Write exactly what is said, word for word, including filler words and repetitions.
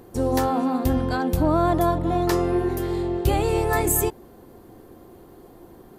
tuan kan khoa dak leng ke ngai si